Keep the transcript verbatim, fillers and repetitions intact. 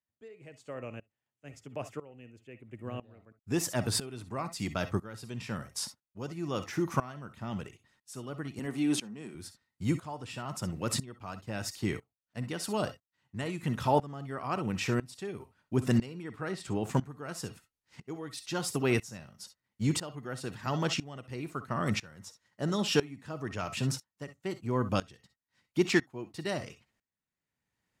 Big head start on it, thanks to Buster Olney and this Jacob deGrom rumor. This episode is brought to you by Progressive Insurance. Whether you love true crime or comedy, celebrity interviews or news, you call the shots on what's in your podcast queue. And guess what? Now you can call them on your auto insurance too, with the Name Your Price tool from Progressive. It works just the way it sounds. You tell Progressive how much you want to pay for car insurance, and they'll show you coverage options that fit your budget. Get your quote today